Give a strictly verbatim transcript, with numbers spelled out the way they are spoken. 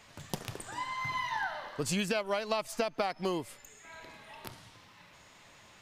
Let's use that right-left step back move.